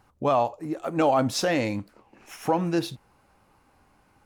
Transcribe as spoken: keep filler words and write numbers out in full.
Well, no, I'm saying from this